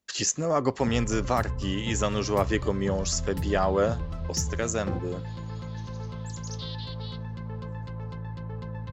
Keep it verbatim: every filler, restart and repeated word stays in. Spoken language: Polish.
Wcisnęła go pomiędzy wargi i zanurzyła w jego miąższ swe białe, ostre zęby.